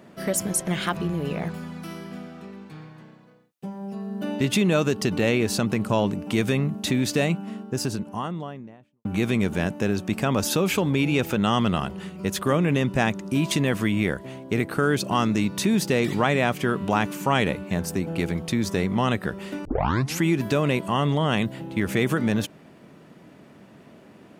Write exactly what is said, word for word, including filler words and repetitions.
Christmas, and a Happy New Year. Did you know that today is something called Giving Tuesday? This is an online national giving event that has become a social media phenomenon. It's grown in impact each and every year. It occurs on the Tuesday right after Black Friday, hence the Giving Tuesday moniker. It's for you to donate online to your favorite ministry.